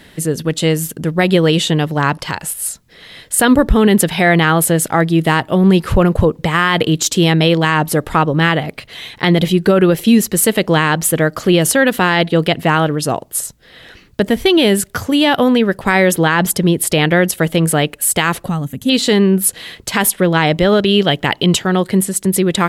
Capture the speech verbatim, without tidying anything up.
which is the regulation of lab tests. Some proponents of hair analysis argue that only quote-unquote bad H T M A labs are problematic, and that if you go to a few specific labs that are C L I A certified, you'll get valid results. But the thing is, C L I A only requires labs to meet standards for things like staff qualifications, test reliability, like that internal consistency we talked